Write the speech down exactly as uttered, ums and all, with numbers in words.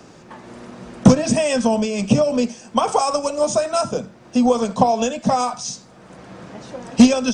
put his hands on me and kill me, my father wasn't going to say nothing. He wasn't calling any cops. He understood.